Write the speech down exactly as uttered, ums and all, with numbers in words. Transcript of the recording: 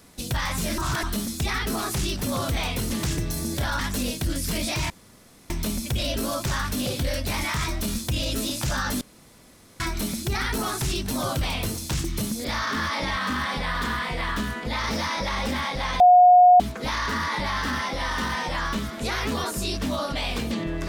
Passionnement, bien concis, promesse. Laurent, tout ce que j'aime. Des beaux parcs et le canal, des histoires bien concis, promesse. La la la la, la la la la la, la la la la, bien concis, promesse.